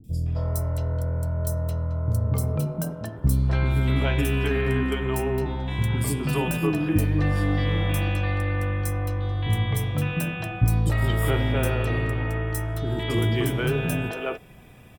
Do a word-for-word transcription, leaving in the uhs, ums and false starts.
Souveraineté de nos entreprises. Tu préfères retirer la